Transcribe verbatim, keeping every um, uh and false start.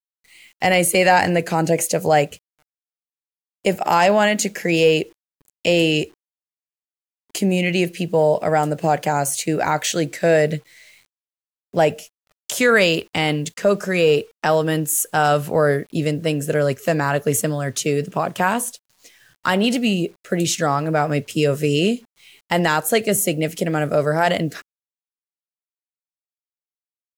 And I say that in the context of like, if I wanted to create a community of people around the podcast who actually could like curate and co-create elements of, or even things that are like thematically similar to the podcast, I need to be pretty strong about my P O V. And that's like a significant amount of overhead and